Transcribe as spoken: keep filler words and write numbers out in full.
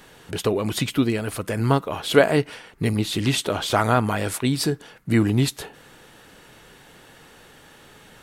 består af musikstuderende fra Danmark og Sverige, nemlig cellist og sanger Maja Friise, violinist